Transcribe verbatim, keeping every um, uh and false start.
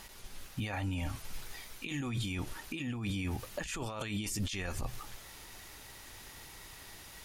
Yeɛni: Illu-iw, Illu-iw, acuɣer i yi-teǧǧiḍ?